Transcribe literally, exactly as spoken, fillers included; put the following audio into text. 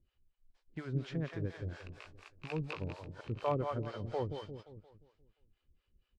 He was enchanted at that, most of all, the thought of having a horse.